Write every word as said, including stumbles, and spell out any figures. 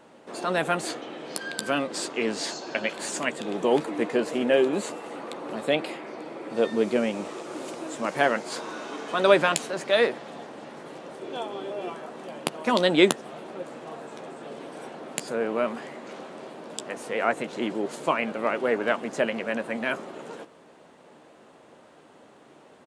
Stand there, Vance. Vance is an excitable dog because he knows, I think, that we're going to my parents. Find the way, Vance, let's go. Come on then, you. So, um, let's see, I think he will find the right way without me telling him anything now.